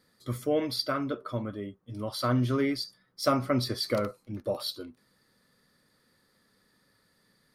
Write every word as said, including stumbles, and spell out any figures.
He performed stand-up comedy in Los Angeles, San Francisco, and Boston.